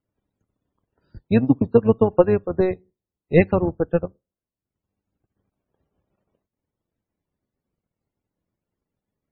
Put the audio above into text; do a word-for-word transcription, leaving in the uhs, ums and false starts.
ఎందుకు ఇతరులతో పదే పదే ఏకరువు పెట్టడం?